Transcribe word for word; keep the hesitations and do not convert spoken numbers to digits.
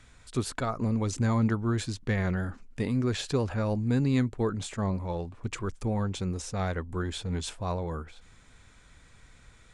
So Scotland was now under Bruce's banner. The English still held many important strongholds, which were thorns in the side of Bruce and his followers.